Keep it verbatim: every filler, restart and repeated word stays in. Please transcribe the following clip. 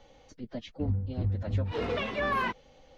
С пятачку и пятачок.